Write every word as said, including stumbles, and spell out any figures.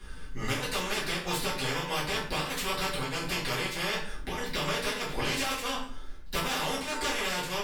મેં તમને તે પુસ્તક લેવા માટે પાંચ વખત વિનંતી કરી છે, પણ તમે તેને ભૂલી જાઓ છો. તમે આવું કેમ કરી રહ્યા છો?